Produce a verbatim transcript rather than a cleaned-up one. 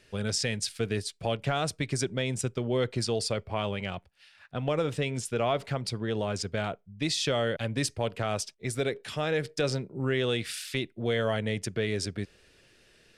in a sense for this podcast, because it means that the work is also piling up. And one of the things that I've come to realize about this show and this podcast is that it kind of doesn't really fit where I need to be as a business.